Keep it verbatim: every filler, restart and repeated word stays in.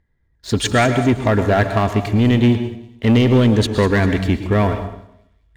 Subscribe to be part of that coffee community, enabling this program to keep growing.